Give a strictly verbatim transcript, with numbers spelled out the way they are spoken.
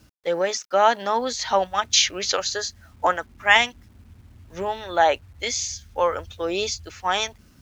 They waste God knows how much resources on a prank room like this for employees to find